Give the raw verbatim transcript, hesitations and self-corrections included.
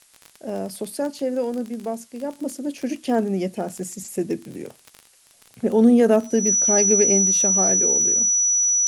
Eee, sosyal çevre ona bir baskı yapmasa da çocuk kendini yetersiz hissedebiliyor ve onun yarattığı bir kaygı ve endişe hâli oluyor.